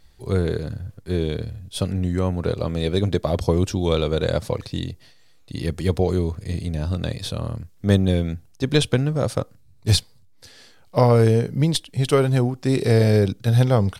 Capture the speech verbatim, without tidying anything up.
øh, øh, sådan nyere modeller, men jeg ved ikke, om det er bare prøveture, eller hvad det er, folk de, de jeg, jeg bor jo i nærheden af, så, men øh, det bliver spændende i hvert fald. Yes. Og øh, min historie den her uge, det er, den handler om